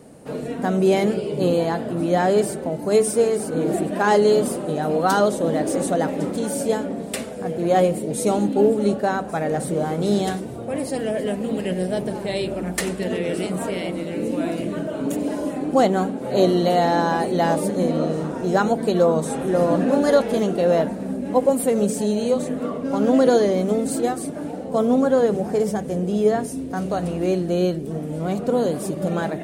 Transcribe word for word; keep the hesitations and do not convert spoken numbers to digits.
También eh, actividades con jueces, eh, fiscales, eh, abogados sobre acceso a la justicia, actividades de difusión pública para la ciudadanía. ¿Cuáles son los, los números, los datos que hay con respecto a la violencia en el Uruguay? Bueno, el, las, el, digamos que los, los números tienen que ver o con femicidios, con número de denuncias, con número de mujeres atendidas, tanto a nivel de nuestro, del sistema de